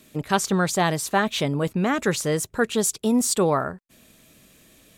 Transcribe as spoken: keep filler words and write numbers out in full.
and customer satisfaction with mattresses purchased in-store.